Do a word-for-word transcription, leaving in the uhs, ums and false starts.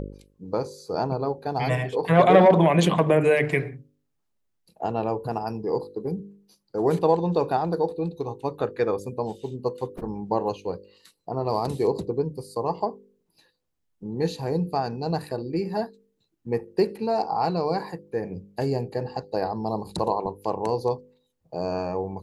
بس انا لو كان عندي ماشي، اخت انا انا بنت، برضو ما عنديش اخوات بنات زي كده. انا لو كان عندي اخت بنت، وانت برضه انت لو كان عندك اخت بنت كنت هتفكر كده، بس انت المفروض انت تفكر من بره شويه. انا لو عندي اخت بنت الصراحه مش هينفع ان انا اخليها متكله على واحد تاني ايا كان، حتى يا عم انا مختاره على الفرازه، آه